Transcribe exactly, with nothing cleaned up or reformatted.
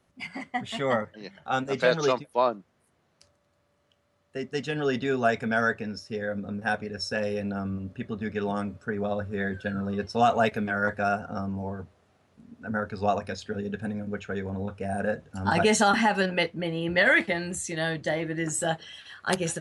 For sure. Yeah. Um, they I've generally had some do, fun. They, they generally do like Americans here, I'm, I'm happy to say, and um, people do get along pretty well here generally. It's a lot like America, um, or America's a lot like Australia, depending on which way you want to look at it. Um, I guess I haven't met many Americans. You know, David is, uh, I guess, the